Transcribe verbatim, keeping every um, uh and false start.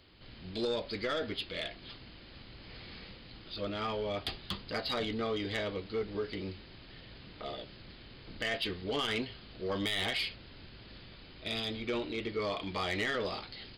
blow up the garbage bag. So now uh, that's how you know you have a good working uh, batch of wine or mash, and you don't need to go out and buy an airlock.